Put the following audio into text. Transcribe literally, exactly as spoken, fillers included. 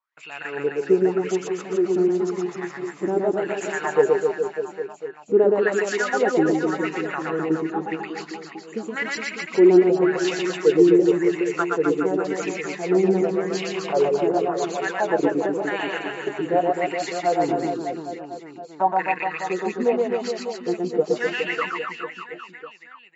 Durante la sesión de la Comisión de Trabajo Políticos, con la negociación expedida del Estado de a la Tierra Nacional de la República de